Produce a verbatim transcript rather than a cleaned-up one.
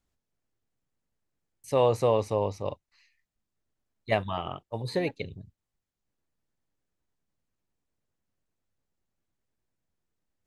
そうそうそうそう。いや、まあ、面白いけどね。